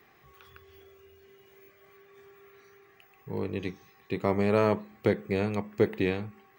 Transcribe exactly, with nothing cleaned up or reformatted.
Oh ini di, di kamera backnya ngeback dia.